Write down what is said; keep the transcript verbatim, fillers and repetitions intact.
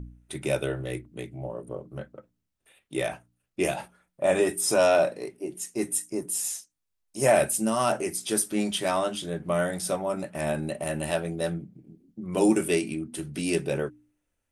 together and make make more of a yeah yeah and it's uh it's it's it's yeah it's not it's just being challenged and admiring someone and and having them motivate you to be a better